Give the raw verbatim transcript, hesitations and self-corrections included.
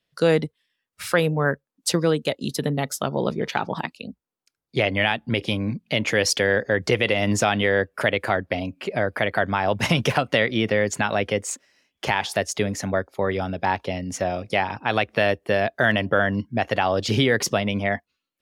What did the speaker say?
good framework to really get you to the next level of your travel hacking. Yeah, and you're not making interest or, or dividends on your credit card bank or credit card mile bank out there either. It's not like it's cash that's doing some work for you on the back end. So yeah, I like the the earn and burn methodology you're explaining here.